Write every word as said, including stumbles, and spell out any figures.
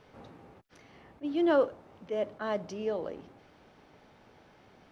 You know, that ideally,